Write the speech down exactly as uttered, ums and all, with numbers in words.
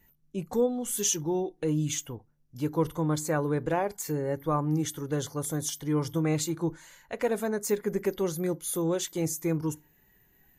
E como se chegou a isto? De acordo com Marcelo Ebrard, atual Ministro das Relações Exteriores do México, a caravana de cerca de catorze mil pessoas que em setembro